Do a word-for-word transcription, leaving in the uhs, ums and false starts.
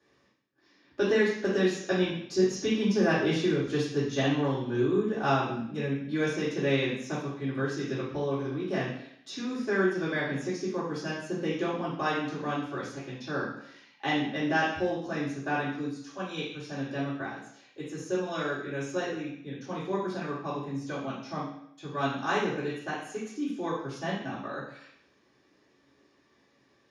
But there's but there's I mean, to speaking to that issue of just the general mood, um, you know, U S A Today and Suffolk University did a poll over the weekend. two-thirds of Americans, sixty-four percent, said they don't want Biden to run for a second term. And and that poll claims that that includes twenty-eight percent of Democrats. It's a similar, you know, slightly, you know, twenty-four percent of Republicans don't want Trump to run either, but it's that sixty-four percent number